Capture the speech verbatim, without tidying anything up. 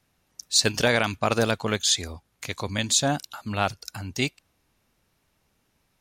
Centra gran part de la col·lecció, que comença amb l'art antic i el renaixement.